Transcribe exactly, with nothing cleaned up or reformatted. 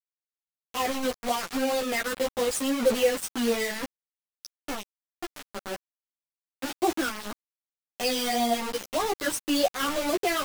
adding a lot more never before seen videos here. And yeah, just be on the lookout